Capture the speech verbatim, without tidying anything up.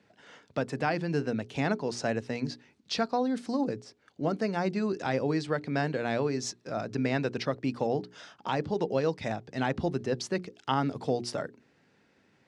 But to dive into the mechanical side of things, check all your fluids. One thing I do, I always recommend, and I always uh, demand that the truck be cold. I pull the oil cap and I pull the dipstick on a cold start.